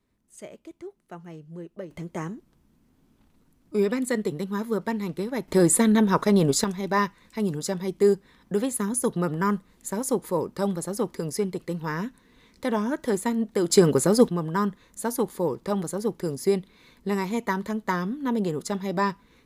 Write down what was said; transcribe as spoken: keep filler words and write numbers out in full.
sẽ kết thúc vào ngày mười bảy tháng tám. Ủy ban nhân dân tỉnh Thanh Hóa vừa ban hành kế hoạch thời gian năm học hai nghìn không trăm hai mươi ba hai nghìn không trăm hai mươi tư đối với giáo dục mầm non, giáo dục phổ thông và giáo dục thường xuyên tỉnh Thanh Hóa. Theo đó, thời gian tựu trường của giáo dục mầm non, giáo dục phổ thông và giáo dục thường xuyên là ngày hai mươi tám tháng tám năm hai nghìn không trăm hai mươi ba,